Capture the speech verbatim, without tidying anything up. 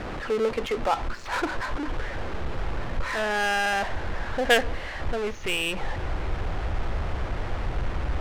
Can we make a jukebox? uh, let me see.